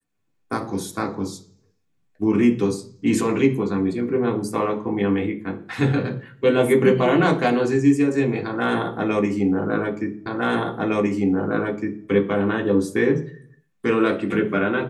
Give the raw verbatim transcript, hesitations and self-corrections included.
Tacos, tacos, burritos. Y son ricos. A mí siempre me ha gustado la comida mexicana. Pues la que preparan Sí. acá, no sé si se asemeja a la, a la original, a la que, a la, a la original, a la que preparan allá ustedes, pero la que preparan acá